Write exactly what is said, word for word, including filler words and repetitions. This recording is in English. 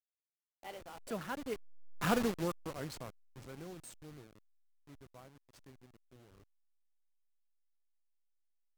That is awesome. So how did it how did it work for ice hockey? Because I know in swimming we divided the state into four.